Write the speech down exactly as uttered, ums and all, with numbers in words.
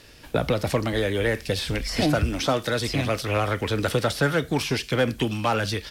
la plataforma aquella Lloret, que és, sí. està amb nosaltres i que sí. nosaltres la recolzem. De fet, els tres recursos que vam tombar la,